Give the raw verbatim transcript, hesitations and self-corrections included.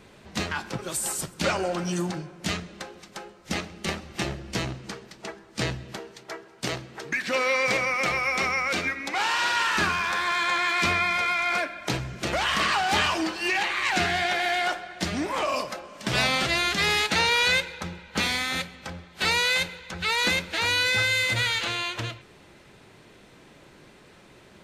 I put a spell on you. Because you're mine. Oh, yeah. Whoa.